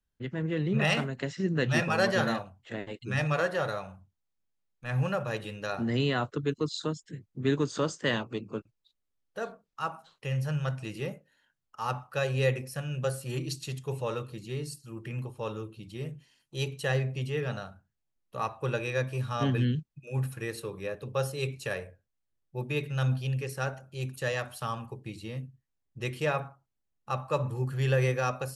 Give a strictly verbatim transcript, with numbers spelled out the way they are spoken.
ये मैं मुझे नहीं मैं लगता, मैं कैसे जिंदा जी मैं मरा पाऊंगा जा रहा बिना हूँ। चाय के। मैं मरा जा रहा हूँ। मैं हूं ना भाई जिंदा। नहीं, आप तो बिल्कुल स्वस्थ है, बिल्कुल स्वस्थ है आप बिल्कुल। तब आप टेंशन मत लीजिए। आपका ये एडिक्शन, बस ये इस चीज को फॉलो कीजिए, इस रूटीन को फॉलो कीजिए। एक चाय पीजिएगा ना, तो आपको लगेगा कि हाँ हम्म। बिल्कुल मूड फ्रेश हो गया है। तो बस एक चाय, वो भी एक नमकीन के साथ एक चाय आप शाम को पीजिए। देखिए आप, आपका भूख भी लगेगा, आपका